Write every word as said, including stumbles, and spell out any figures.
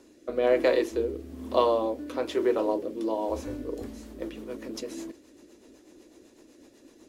America is a uh, country with a lot of laws and rules, and people can just